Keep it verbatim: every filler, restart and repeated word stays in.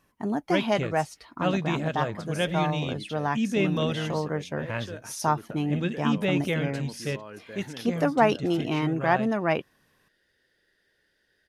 And let the Brake head kits, rest on L E D the ground. The back headlights, of the whatever you skull need. is relaxing. eBay when the Motors shoulders are has it. softening And with down from eBay the Guaranteed ears. Fit, it's Keep the right knee guaranteed to fit you in, grabbing right. the right